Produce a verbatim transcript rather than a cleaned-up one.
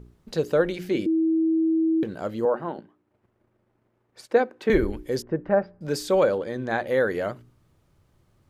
to thirty feet of your home. Step two is to test the soil in that area